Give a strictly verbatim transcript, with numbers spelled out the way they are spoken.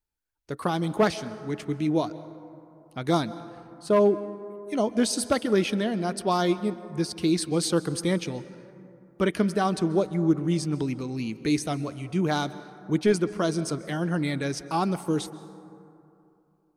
The crime in question, which would be what? A gun. So, you know, there's some speculation there, and that's why you know, this case was circumstantial. But it comes down to what you would reasonably believe based on what you do have, which is the presence of Aaron Hernandez on the first